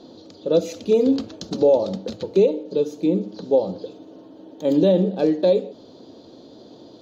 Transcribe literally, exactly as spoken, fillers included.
Ruskin bond. Okay, Ruskin bond. And then I'll type